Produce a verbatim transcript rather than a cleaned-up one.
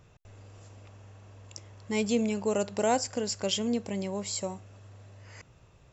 найди мне город братск расскажи мне про него все